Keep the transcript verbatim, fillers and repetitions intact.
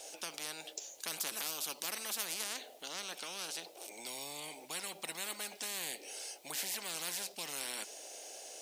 También cancelados. Soparra no sabía, ¿eh? Nada, le acabo de decir. No, bueno, primeramente, muchísimas gracias por... Uh,